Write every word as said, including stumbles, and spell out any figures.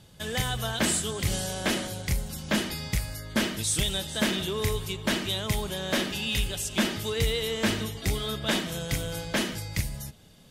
Lava sola, me suena tan lógico que ahora digas que fue tu culpa.